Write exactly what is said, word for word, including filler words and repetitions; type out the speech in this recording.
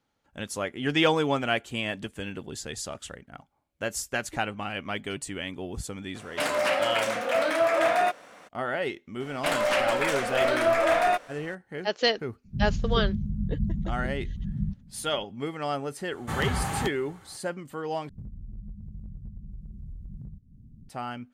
And it's like, you're the only one that I can't definitively say sucks right now. That's that's kind of my, my go-to angle with some of these races. Um, all right, moving on. Shall we? Or is that your... here? Who? That's it. Who? That's the one. All right. So, moving on. Let's hit race two. Seven furlong time.